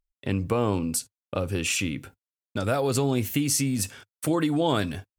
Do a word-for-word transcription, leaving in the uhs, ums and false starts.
and bones of his sheep. Now that was only Theses forty-one